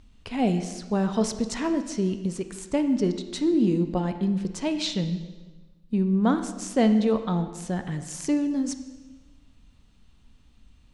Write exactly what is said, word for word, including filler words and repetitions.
Case where hospitality is extended to you by invitation, you must send your answer as soon as